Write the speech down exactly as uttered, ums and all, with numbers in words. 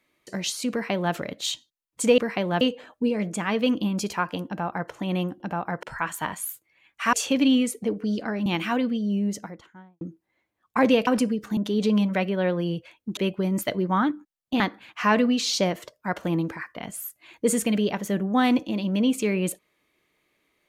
are super high leverage. Today, for high leverage, we are diving into talking about our planning, about our process, how activities that we are in, and how do we use our time? Are the how do we plan engaging in regularly big wins that we want? And how do we shift our planning practice? This is going to be episode one in a mini series